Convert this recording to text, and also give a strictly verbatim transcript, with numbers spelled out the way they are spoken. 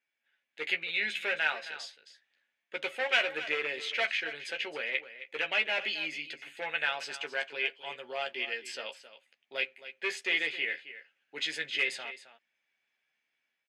that can be used for analysis. But the format of the data is structured in such a way that it might not be easy to perform analysis directly on the raw data itself, like this data here, which is in JSON.